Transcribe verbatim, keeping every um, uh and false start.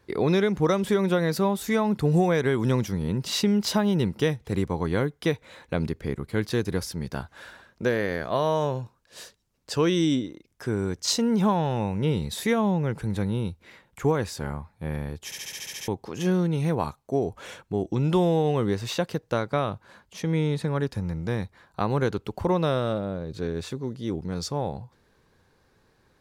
오늘은 보람 수영장에서 수영 동호회를 운영 중인 심창희님께 대리버거 열 개 람디페이로 결제해드렸습니다. 네, 어, 저희 그 친형이 수영을 굉장히 좋아했어요. 예, 꾸준히 해왔고, 뭐, 운동을 위해서 시작했다가 취미 생활이 됐는데, 아무래도 또 코로나 이제 시국이 오면서